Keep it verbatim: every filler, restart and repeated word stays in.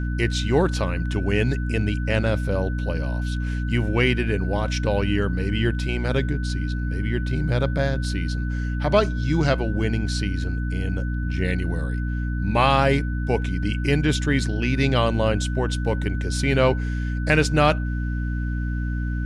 It's your time to win in the N F L playoffs. You've waited and watched all year. Maybe your team had a good season. Maybe your team had a bad season. How about you have a winning season in January? MyBookie, the industry's leading online sports book and casino. And it's not